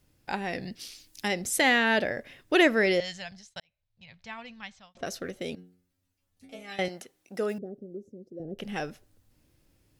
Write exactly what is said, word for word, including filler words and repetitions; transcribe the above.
I'm I'm sad or whatever it is, and I'm just like, you know, doubting myself, that sort of thing. And going back and listening to that, I can have